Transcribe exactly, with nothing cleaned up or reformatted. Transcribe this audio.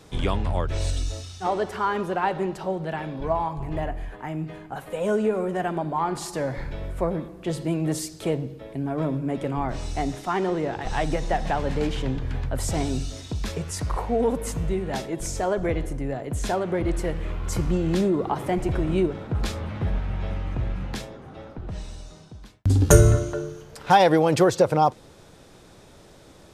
young artist. All the times that I've been told that I'm wrong and that I'm a failure or that I'm a monster for just being this kid in my room making art. And finally, I, I get that validation of saying, it's cool to do that. It's celebrated to do that. It's celebrated to, to be you, authentically you. Hi everyone, George Stephanopoulos.